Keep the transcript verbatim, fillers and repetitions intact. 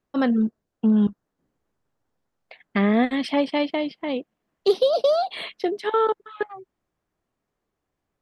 มันอืมอ่าใช่ใช่ใช่ใช่อีฮิฮิฉันชอบมาก